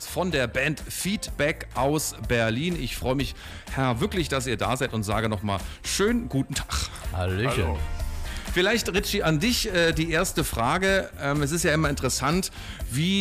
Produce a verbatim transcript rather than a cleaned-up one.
von der Band Feedback aus Berlin. Ich freue mich, Herr, wirklich, dass ihr da seid und sage nochmal schönen guten Tag. Hallöchen. Hallo. Vielleicht, Ritchie, an dich äh, die erste Frage. Ähm, es ist ja immer interessant, wie